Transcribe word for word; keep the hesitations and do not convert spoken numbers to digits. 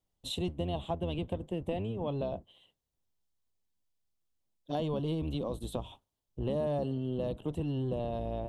اشتري الدنيا لحد ما اجيب كارت تاني ولا؟ ايوه، الاي ام دي قصدي، صح. اللي هي الكروت